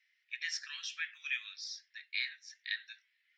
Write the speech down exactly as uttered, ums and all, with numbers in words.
It is crossed by two rivers, the Enz and the